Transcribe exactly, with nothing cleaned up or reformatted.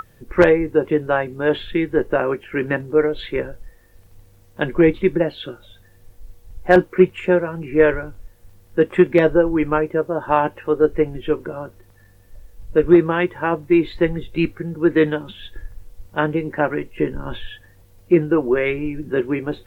Pray that in thy mercy that thou wouldst remember us here, and greatly bless us. Help preacher and hearer, that together we might have a heart for the things of God, that we might have these things deepened within us and encouraged in us in the way that we must